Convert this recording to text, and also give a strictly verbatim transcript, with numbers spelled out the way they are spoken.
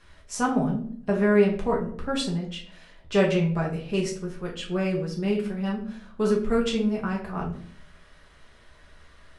Someone, a very important personage, judging by the haste with which way was made for him, was approaching the icon.